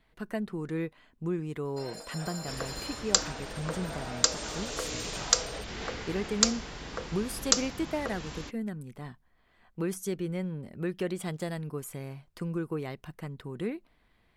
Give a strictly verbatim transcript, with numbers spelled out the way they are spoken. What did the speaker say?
팍팍한 돌을 물 위로 단방단방 튀기어가게 던진다는 뜻도 있습니다. 이럴 때는 물수제비를 뜨다라고도 표현합니다. 물수제비는 물결이 잔잔한 곳에 둥글고 얄팍한 돌을